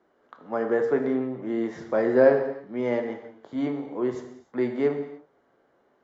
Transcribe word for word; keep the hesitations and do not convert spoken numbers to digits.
My best friend name is Faizal. Me and him always play game.